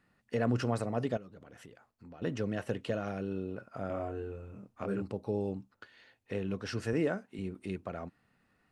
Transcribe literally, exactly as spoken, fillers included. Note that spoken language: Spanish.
era mucho más dramática de lo que parecía, ¿vale? Yo me acerqué al, al- a ver un poco eh, lo que sucedía y, y para